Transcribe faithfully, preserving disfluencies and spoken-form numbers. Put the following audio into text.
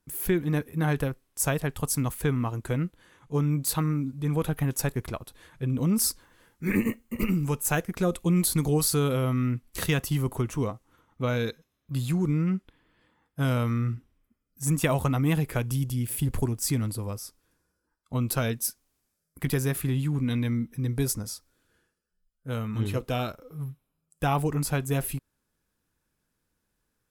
Film, in der, innerhalb der Zeit halt trotzdem noch Filme machen können und haben, denen wurde halt keine Zeit geklaut. In uns wurde Zeit geklaut und eine große ähm, kreative Kultur, weil die Juden ähm, sind ja auch in Amerika die, die viel produzieren und sowas. Und halt, gibt ja sehr viele Juden in dem, in dem Business. Ähm, mhm. Und ich glaube, da, da wurde uns halt sehr viel